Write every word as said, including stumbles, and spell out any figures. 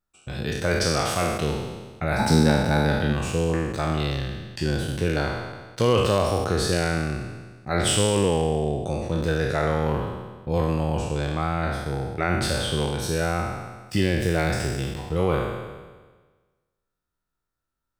Esta es el asfalto, a las tiendas de Renosol también tiene su tela. Todos los trabajos que sean al sol o con fuentes de calor, hornos o demás, o planchas o lo que sea, tienen tela en este tiempo. Pero bueno,